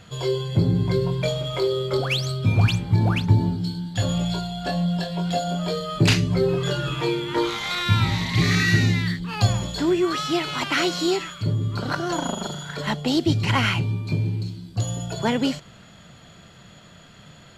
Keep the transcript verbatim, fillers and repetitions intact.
Do you hear what I hear? A baby cry. Where we